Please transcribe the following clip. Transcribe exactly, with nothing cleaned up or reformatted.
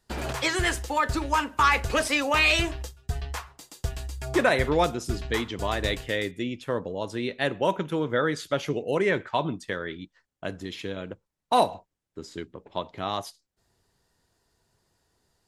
Isn't this four two one five pussy way? G'day everyone, this is B Javide, aka The Terrible Aussie, and welcome to a very special audio commentary edition of the Super Podcast.